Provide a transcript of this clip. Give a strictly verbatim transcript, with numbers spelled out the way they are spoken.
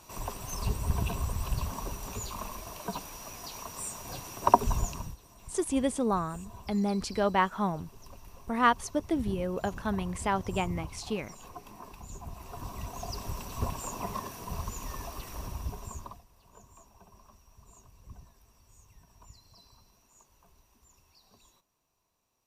To see the salon, and then to go back home, perhaps with the view of coming south again next year.